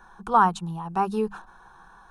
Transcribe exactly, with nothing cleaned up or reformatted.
Oblige me, I beg you.